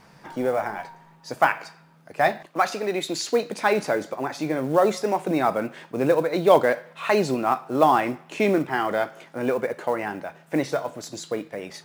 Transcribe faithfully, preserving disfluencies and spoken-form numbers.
you've ever had. It's a fact. Okay? I'm actually going to do some sweet potatoes, but I'm actually going to roast them off in the oven with a little bit of yogurt, hazelnut, lime, cumin powder, and a little bit of coriander. Finish that off with some sweet peas.